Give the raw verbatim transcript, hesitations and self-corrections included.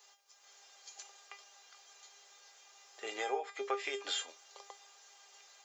Тренировки по фитнесу.